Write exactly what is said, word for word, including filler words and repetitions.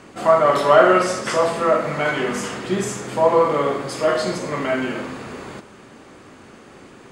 Find out drivers, software and menus. Please follow the instructions on the menu.